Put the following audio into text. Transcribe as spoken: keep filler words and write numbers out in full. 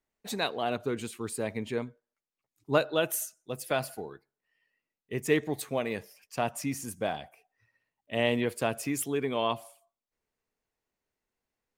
Imagine that lineup, though, just for a second, Jim. Let, let's let's fast forward. It's April twentieth. Tatis is back. And you have Tatis leading off.